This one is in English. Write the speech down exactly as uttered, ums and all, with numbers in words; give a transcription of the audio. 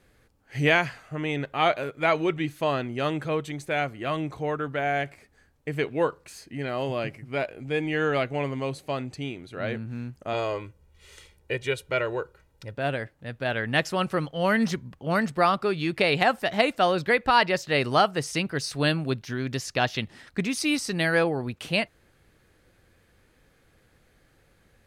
Yeah, I mean, I, that would be fun. Young coaching staff, young quarterback. If it works, you know, like that, then you're like one of the most fun teams, right? Mm-hmm. Um, it just better work. It better. It better. Next one from Orange Orange Bronco U K. Hey, fellas, great pod yesterday. Love the sink or swim with Drew discussion. Could you see a scenario where we can't